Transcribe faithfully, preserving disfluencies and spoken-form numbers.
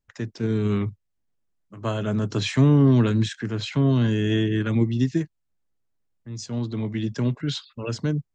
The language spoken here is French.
Peut-être euh, bah, la natation, la musculation et la mobilité. Une séance de mobilité en plus dans la semaine.